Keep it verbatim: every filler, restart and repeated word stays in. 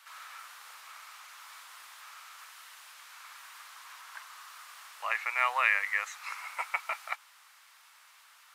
Life in L A, I guess.